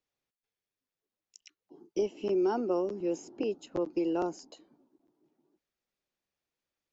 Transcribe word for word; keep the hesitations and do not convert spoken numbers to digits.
If you mumble, your speech will be lost.